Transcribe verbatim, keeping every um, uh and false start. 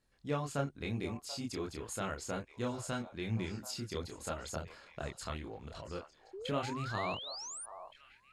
幺三零零七九九三二三幺三零零七九九三二三来参与我们的讨论。曲老师你好。